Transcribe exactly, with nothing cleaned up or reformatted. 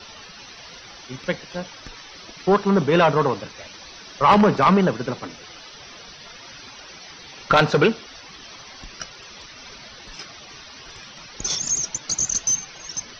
Inspector sir, கோர்ட்ல இருந்து fail ஆர்டரோட வந்திருக்கேன். ராம ஜாமீன்ல விடுதலை பண்ணு. கான்ஸ்டபிள்,